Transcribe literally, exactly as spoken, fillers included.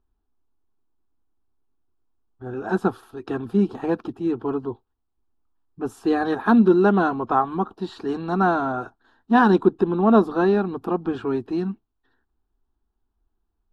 للاسف كان في حاجات كتير برضو، بس يعني الحمد لله ما متعمقتش، لان انا يعني كنت من وانا صغير متربي شويتين.